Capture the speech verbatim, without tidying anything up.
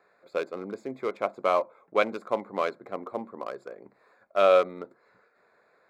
episodes, and I'm listening to your chat about when does compromise become compromising. Um,